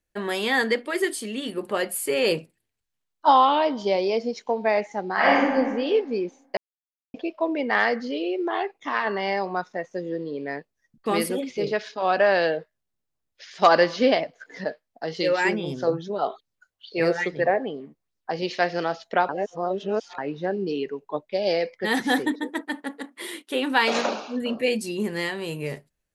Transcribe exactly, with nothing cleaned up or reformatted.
Amanhã, depois eu te ligo, pode ser? Pode, aí a gente conversa mais, inclusive, tem que combinar de marcar, né, uma festa junina, Com mesmo que certeza. seja fora fora de época. A Eu gente em São animo. João. Eu Eu super animo. animo. A gente faz o nosso próprio São João em janeiro, qualquer época que seja. Quem vai não nos impedir, né, amiga?